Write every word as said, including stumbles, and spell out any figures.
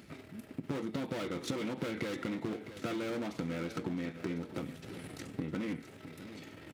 poistutaan paikalta. Se oli nopea keikka niin kuin tälleen omasta mielestä kun miettii, mutta niinpä niin.